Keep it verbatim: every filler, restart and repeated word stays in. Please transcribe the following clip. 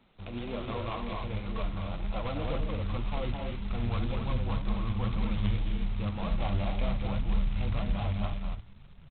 อันนี้เดี๋ยวเราลองลองก่อนนะแต่ว่าถ้าเกิดคนไข้กังวลเรื่องว่าปวดตรงปวดตรงนี้เดี๋ยวหมอจะแก้ปวดให้ก่อนได้ครับ